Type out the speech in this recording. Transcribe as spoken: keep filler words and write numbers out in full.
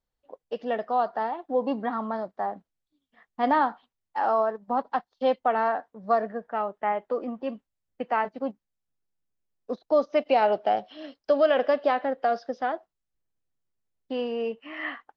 एक लड़का होता है, वो भी ब्राह्मण होता है है ना, और बहुत अच्छे पढ़ा वर्ग का होता है, तो इनके पिताजी को, उसको उससे प्यार होता है। तो वो लड़का क्या करता है उसके साथ कि